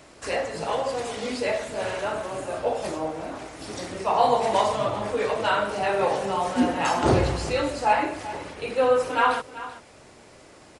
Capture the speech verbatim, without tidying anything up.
Dus alles wat je nu zegt, uh, dat wordt uh, opgenomen. Het is wel handig om als we een goede opname te hebben om dan uh, nou, een beetje stil te zijn. Ik wil het vanavond